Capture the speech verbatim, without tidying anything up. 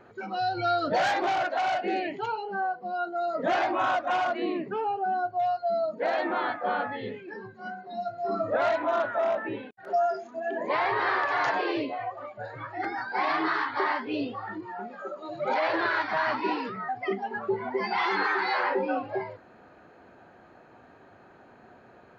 बोलो जय माता दी, सारा बोलो जय माता दी, सारा बोलो जय माता दी, जय माता दी, जय माता दी, जय माता दी, जय माता दी, जय माता दी।